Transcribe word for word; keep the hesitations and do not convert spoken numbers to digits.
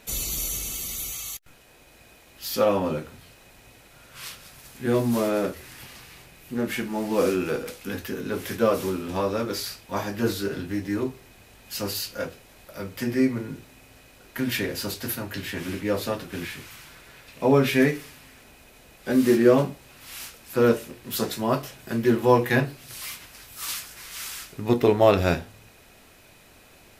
السلام عليكم. اليوم نمشي بموضوع الامتداد والهذا، بس راح اجزء الفيديو اساس ابتدي من كل شيء، اساس تفهم كل شيء بالقياسات وكل شيء. اول شيء عندي اليوم ثلاث مسطمات. عندي الفولكان البطل مالها